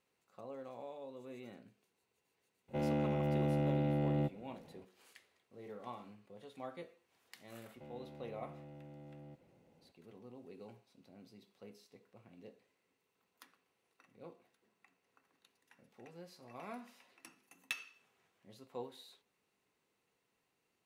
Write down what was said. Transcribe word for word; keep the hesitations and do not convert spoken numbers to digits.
color it all the way in. This will come off too, it's W D forty if you want it to later on, but just mark it, and then if you pull this plate off, just give it a little wiggle. Sometimes these plates stick behind it. There we go. I pull this off. Here's the post.